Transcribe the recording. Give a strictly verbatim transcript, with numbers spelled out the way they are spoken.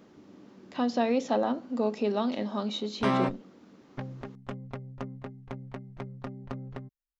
Kamsari Salam Goh Kheng Long and Huang Shiqi Joan